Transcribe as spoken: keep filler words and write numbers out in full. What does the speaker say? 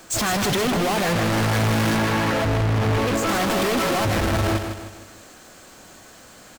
It's time to drink water. It's time to drink water.